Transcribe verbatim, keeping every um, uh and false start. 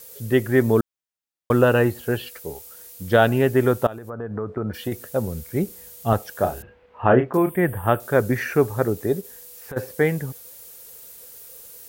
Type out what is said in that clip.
Degree মোল্লারাই শ্রেষ্ঠ, জানিয়ে দিল তালেবানের নতুন শিক্ষামন্ত্রী আজকাল। হাইকোর্টে ধাক্কা বিশ্বভারতীর, সাসপেন্ড